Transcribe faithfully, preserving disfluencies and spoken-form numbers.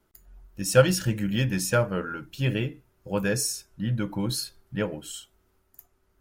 Des services réguliers desservent le Pirée, Rhodes, l'île de Kos, Léros.